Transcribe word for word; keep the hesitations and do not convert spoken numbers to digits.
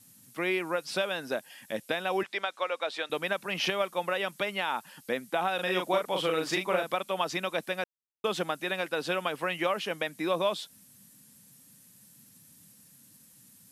Free Red Sevens está en la última colocación. Domina Prince Cheval con Brian Peña. Ventaja de medio cuerpo sobre el cinco, el Parto Macino, que está en el segundo. Se mantiene en el tercero My Friend George en veintidós dos.